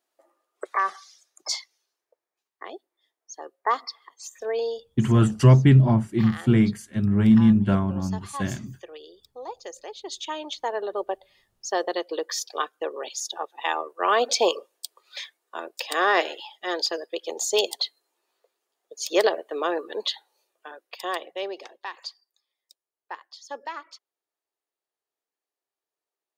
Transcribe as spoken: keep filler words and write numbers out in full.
Bat. Right? So bat has three. It was dropping off in and, flakes and raining um, down on the sand. Three letters. Let's just change that a little bit so that it looks like the rest of our writing. Okay, and so that we can see it. It's yellow at the moment. Okay, there we go. Bat. Bat. So bat